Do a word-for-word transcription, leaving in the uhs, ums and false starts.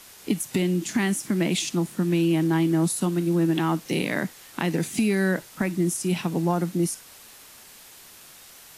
it's been transformational for me. And I know so many women out there either fear pregnancy, have a lot of mis